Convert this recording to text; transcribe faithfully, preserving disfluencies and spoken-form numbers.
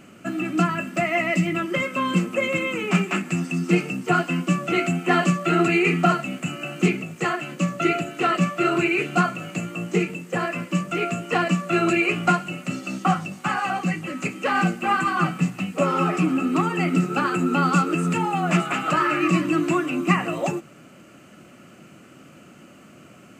Under my bed in a limousine. Tick-tock, tick-tock, gooey-bop. Tick-tock, tick-tock, gooey-bop. Tick-tock, tick-tock, gooey-bop. Oh-oh, it's a tick-tock rock. Four in the morning, my mama snores. Five in the morning, cattle.